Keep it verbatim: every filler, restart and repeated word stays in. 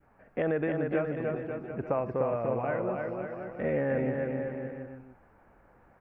And it is adjustable. It's also uh, wireless, and